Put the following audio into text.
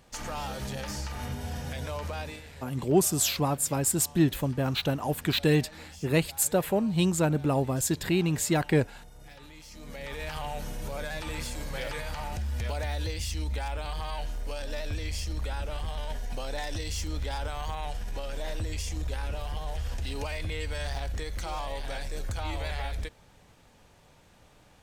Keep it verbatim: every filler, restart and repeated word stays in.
Ein großes schwarz-weißes Bild von Bernstein aufgestellt. Rechts davon hing seine blau-weiße Trainingsjacke.